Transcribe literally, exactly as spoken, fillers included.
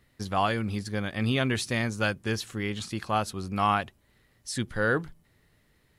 his value, and he's gonna and he understands that this free agency class was not superb.